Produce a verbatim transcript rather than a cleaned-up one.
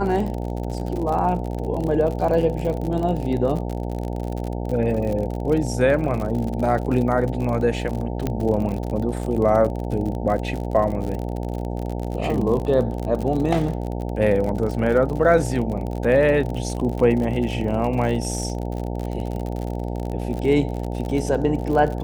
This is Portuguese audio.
né? Isso aqui lá, pô, é o melhor acarajé que já comeu na vida, ó. É, pois é, mano. E na culinária do Nordeste é muito boa, mano. Quando eu fui lá, eu bati palma, velho. Tá Chegou. louco, é, é bom mesmo, né? É, uma das melhores do Brasil, mano. Até desculpa aí minha região, mas... eu fiquei, fiquei sabendo que lá